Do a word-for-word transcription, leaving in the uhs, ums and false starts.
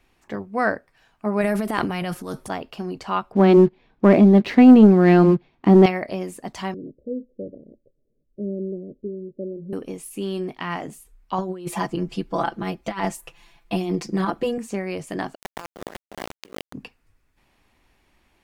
after work or whatever that might have looked like? Can we talk when we're in the training room and there is a time and a place for that? And not being someone who is seen as always having people at my desk and not being serious enough about what I'm doing.